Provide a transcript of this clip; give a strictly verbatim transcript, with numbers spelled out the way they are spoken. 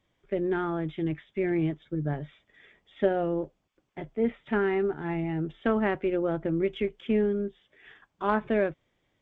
and knowledge and experience with us. So at this time, I am so happy to welcome Richard Kuhns, author of